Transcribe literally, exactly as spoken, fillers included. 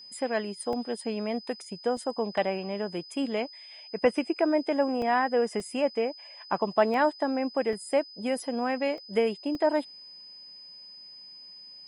se realizó un procedimiento exitoso con Carabineros de Chile, específicamente la unidad de O S siete, acompañados también por el C E P y O S nueve de distintas regiones.